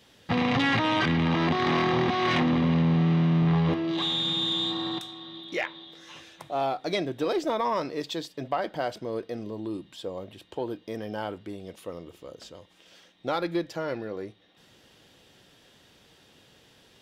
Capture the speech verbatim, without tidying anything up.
Yeah. Uh, again, the delay's not on. It's just in bypass mode in the loop. So I just pulled it in and out of being in front of the fuzz. So not a good time, really.